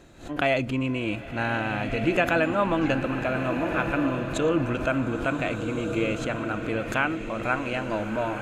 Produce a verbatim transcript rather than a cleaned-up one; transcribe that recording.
kayak gini nih. Nah, jadi kalian ngomong dan teman kalian ngomong akan muncul bulutan-bulutan kayak gini guys, yang menampilkan orang yang ngomong.